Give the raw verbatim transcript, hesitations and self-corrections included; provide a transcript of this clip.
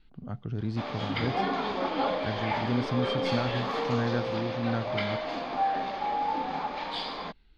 akože riziková vec. Takže budeme sa musieť snažiť čo najviac využiť na to.